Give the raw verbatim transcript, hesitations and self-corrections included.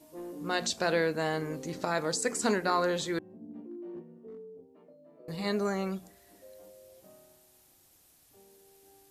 much better than the five or six hundred dollars you would handling.